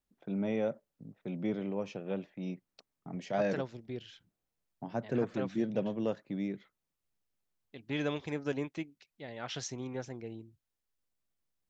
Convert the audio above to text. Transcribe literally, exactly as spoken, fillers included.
في المية في البير اللي هو شغال فيه. أنا مش حتى لو عارف. في البير. وحتى يعني لو في حتى لو في البير ده البير، مبلغ كبير. البير ده ممكن يفضل ينتج يعني عشر سنين مثلا جايين.